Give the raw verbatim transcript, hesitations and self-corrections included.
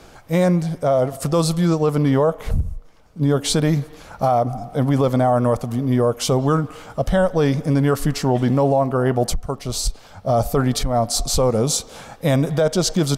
And uh, for those of you that live in New York, New York City, um, and we live an hour north of New York, so we're apparently in the near future will be no longer able to purchase uh, thirty-two ounce sodas, and that just gives a